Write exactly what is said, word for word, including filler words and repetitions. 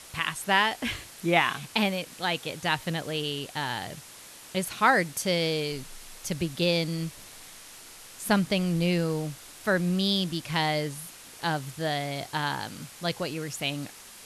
past that. Yeah. And it like it definitely uh, is hard to to begin something new for me because of the um, like what you were saying